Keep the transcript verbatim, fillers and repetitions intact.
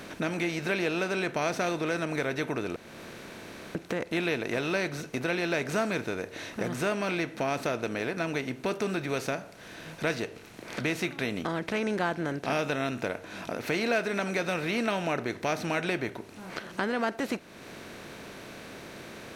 ನಮಗೆ ಇದರಲ್ಲಿ ಎಲ್ಲದರಲ್ಲಿ ಪಾಸ್ ಆಗೋದಿಲ್ಲ, ನಮಗೆ ರಜೆ ಕೊಡೋದಿಲ್ಲ. ಇಲ್ಲ ಇಲ್ಲ ಎಲ್ಲ ಎಕ್ಸ್ ಇದರಲ್ಲಿ ಎಲ್ಲ ಎಕ್ಸಾಮ್ ಇರ್ತದೆ. ಎಕ್ಸಾಮಲ್ಲಿ ಪಾಸ್ ಆದ ಮೇಲೆ ನಮಗೆ ಇಪ್ಪತ್ತೊಂದು ದಿವಸ ರಜೆ, ಬೇಸಿಕ್ ಟ್ರೈನಿಂಗ್ ಟ್ರೈನಿಂಗ್ ಆದ ನಂತರ ಆದ ನಂತರ ಫೇಲ್ ಆದರೆ ನಮಗೆ ಅದನ್ನು ರೀ ನಾವು ಮಾಡಬೇಕು, ಪಾಸ್ ಮಾಡಲೇಬೇಕು. ಅಂದರೆ ಮತ್ತೆ ಸಿಕ್